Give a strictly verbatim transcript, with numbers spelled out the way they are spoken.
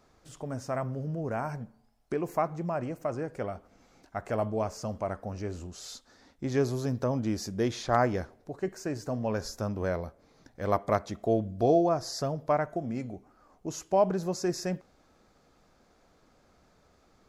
começaram a murmurar pelo fato de Maria fazer aquela, aquela boa ação para com Jesus. E Jesus então disse, deixai-a, por que, que vocês estão molestando ela? Ela praticou boa ação para comigo. Os pobres vocês sempre